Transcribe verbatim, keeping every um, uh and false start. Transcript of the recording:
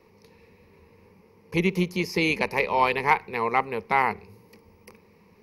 พี ที ที จี ซี กับไทยออยล์นะครับแนวรับแนวต้าน